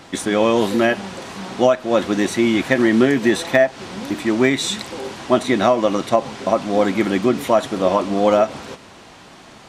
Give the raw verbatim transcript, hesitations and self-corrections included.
Use the oils and that. Likewise with this here, you can remove this cap if you wish. Once again, hold it on the top of hot water, give it a good flush with the hot water.